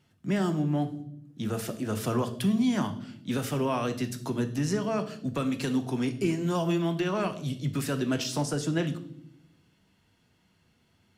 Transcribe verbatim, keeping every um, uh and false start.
Mais à un moment, il va, fa il va falloir tenir. Il va falloir arrêter de commettre des erreurs. Upamecano commet énormément d'erreurs. Il, il peut faire des matchs sensationnels.